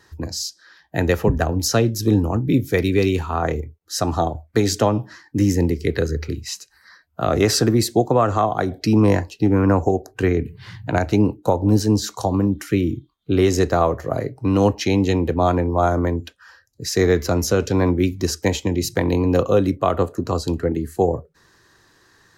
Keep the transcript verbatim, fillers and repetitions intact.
ness. And therefore downsides will not be very, very high somehow, based on these indicators at least. Uh, yesterday we spoke about how I T may actually be in a hope trade. And I think Cognizant's commentary lays it out, right? No change in demand environment. They say that it's uncertain and weak discretionary spending in the early part of two thousand twenty-four.